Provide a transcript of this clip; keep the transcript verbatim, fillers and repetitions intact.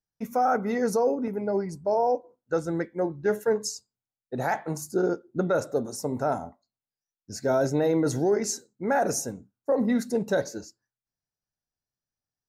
Five years old, even though he's bald, doesn't make no difference. It happens to the best of us sometimes. This guy's name is Royce Madison from Houston, Texas.